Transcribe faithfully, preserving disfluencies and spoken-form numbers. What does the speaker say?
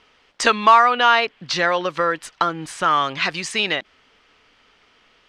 Tomorrow night, Gerald Levert's Unsung. Have you seen it?